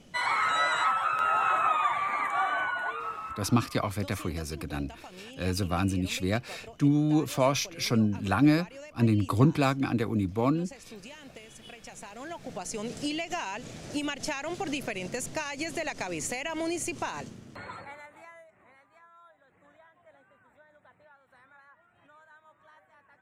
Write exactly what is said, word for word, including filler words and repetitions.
Das macht ja auch Wettervorhersage dann äh, so wahnsinnig schwer. Du forschst schon lange an den Grundlagen an der Uni Bonn.